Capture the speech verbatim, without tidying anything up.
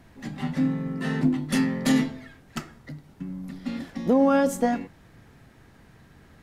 The words that